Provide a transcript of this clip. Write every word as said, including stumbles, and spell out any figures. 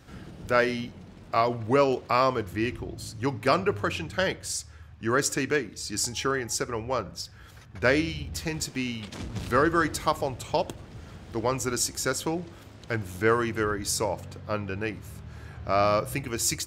They are well-armoured vehicles. Your gun depression tanks, your S T Bs, your Centurion seven oh ones, they tend to be very, very tough on top, the ones that are successful, and very, very soft underneath. Uh, think of a sixty